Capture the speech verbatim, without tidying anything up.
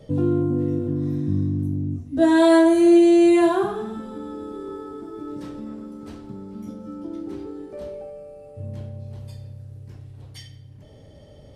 belly up.